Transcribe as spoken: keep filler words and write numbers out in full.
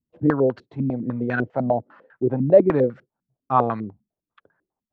payroll team in the N F L with a negative um,